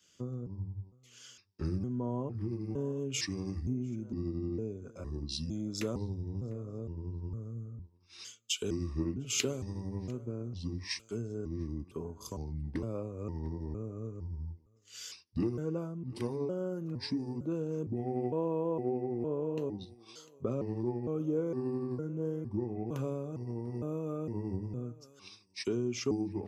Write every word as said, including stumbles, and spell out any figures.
ما شهید عزیزم چهل شب از عشق تو خواندم دلم تنگ شده باز برای نگاهت چه شد